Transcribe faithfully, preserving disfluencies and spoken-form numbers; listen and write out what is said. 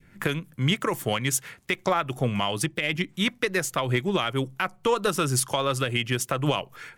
webcam, microfones, teclado com mouse e pad e pedestal regulável a todas as escolas da rede estadual.